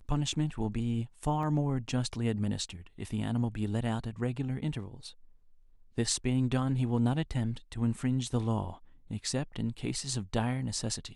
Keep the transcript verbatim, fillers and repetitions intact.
Punishment will be far more justly administered if the animal be let out at regular intervals. This being done, he will not attempt to infringe the law, except in cases of dire necessity.